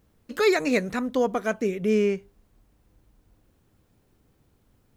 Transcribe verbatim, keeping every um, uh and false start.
ก็ยังเห็นทำตัวปกติดี